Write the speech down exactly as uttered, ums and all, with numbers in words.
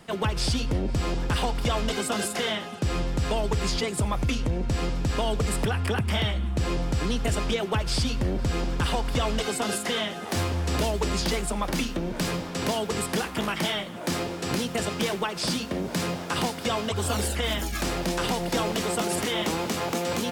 white sheet. I hope y'all niggas understand. Born with these J's on my feet, born with this Glock Glock hand. Beneath there's a bare white sheet. I hope y'all niggas understand. Born with these J's on my feet, born with this Glock in my hand. Beneath there's a bare white sheet. I hope y'all niggas understand. I hope y'all niggas understand.